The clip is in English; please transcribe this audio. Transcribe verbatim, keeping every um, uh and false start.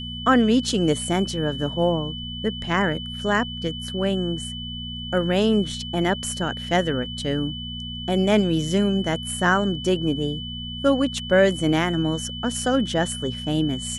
On reaching the center of the hall, the parrot flapped its wings, arranged an upstart feather or two, and then resumed that solemn dignity for which birds and animals are so justly famous.